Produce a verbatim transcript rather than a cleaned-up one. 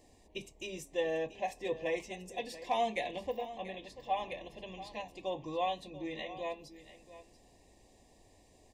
it is the plasteel platings. I just can't get enough of them. I mean, I just can't get enough of them. I'm just going to have to go grind some green engrams.